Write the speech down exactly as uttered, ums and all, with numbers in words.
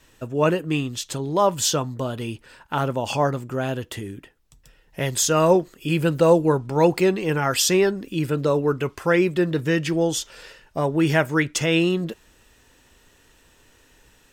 of what it means to love somebody out of a heart of gratitude. And so, even though we're broken in our sin, even though we're depraved individuals, uh, we have retained